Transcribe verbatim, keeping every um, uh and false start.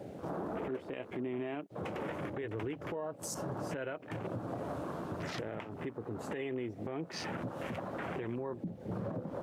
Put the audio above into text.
First afternoon out. We have the leak cloths set up so people can stay in these bunks. They're more